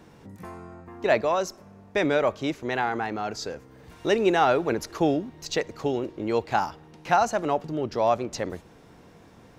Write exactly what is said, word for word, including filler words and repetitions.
G'day guys, Ben Murdoch here from N R M A Motorserve, letting you know when it's cool to check the coolant in your car. Cars have an optimal driving temperature.